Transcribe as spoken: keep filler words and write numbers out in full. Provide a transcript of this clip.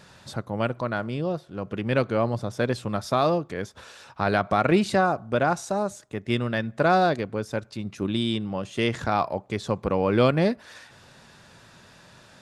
a comer con amigos, lo primero que vamos a hacer es un asado, que es a la parrilla, brasas, que tiene una entrada, que puede ser chinchulín, molleja o queso provolone.